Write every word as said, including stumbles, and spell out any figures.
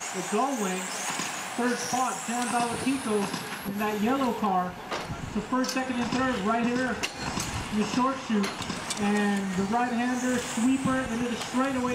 the Gull Wings. Third spot, Sam Valentito in that yellow car. So first, second, and third right here in the short chute. And the right-hander sweeper into the straightaway.